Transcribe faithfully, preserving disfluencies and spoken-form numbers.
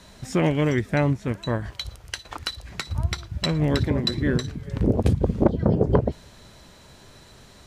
Some of what we found so far. I've been working over here.